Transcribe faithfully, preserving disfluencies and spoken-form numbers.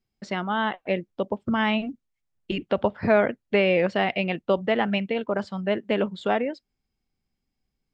se llama el Top of Mind y Top of Heart, de, o sea, en el top de la mente y el corazón de, de los usuarios.